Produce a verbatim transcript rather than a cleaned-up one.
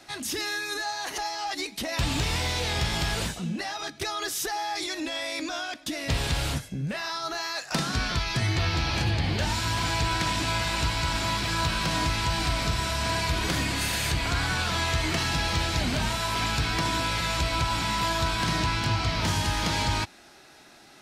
To the hell you kept me in. I'm never gonna say your name again. Now that I'm alive, I'm alive.